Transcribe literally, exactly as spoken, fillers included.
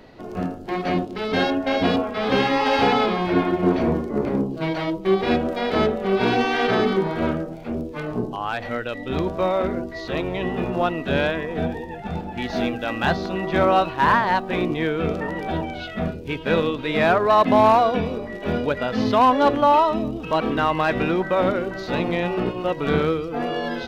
I heard a bluebird singing one day. He seemed a messenger of happy news. He filled the air above with a song of love, but now my bluebird's singing the blues.